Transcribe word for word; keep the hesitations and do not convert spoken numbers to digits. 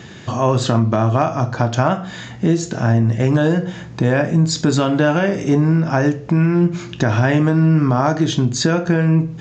Aus Shambhara Akatha ist ein Engel, der insbesondere in alten, geheimen, magischen Zirkeln